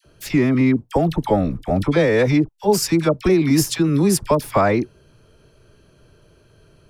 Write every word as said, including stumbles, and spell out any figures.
f m ponto com ponto b r ou siga a playlist no Spotify.